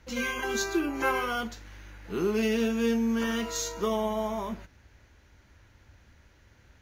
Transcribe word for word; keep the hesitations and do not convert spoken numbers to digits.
Used to not living next door.